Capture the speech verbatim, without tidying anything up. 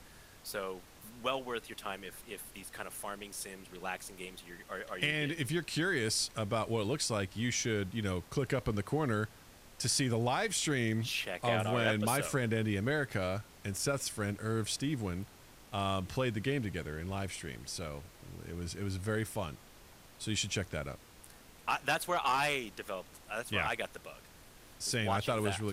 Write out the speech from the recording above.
So well worth your time if, if these kind of farming sims, relaxing games you're, are, are you And if you're curious about what it looks like, you should, you know, click up in the corner to see the live stream Check of when episode. my friend Andy America and Seth's friend Irv Stevewin um, played the game together in live stream. So it was it was very fun. So you should check that out. I, that's where I developed. Uh, that's where yeah. I got the bug. Same. I thought it was that. really